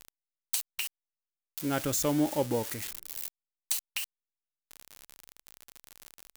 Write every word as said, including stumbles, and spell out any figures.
Ng'ato somo oboke.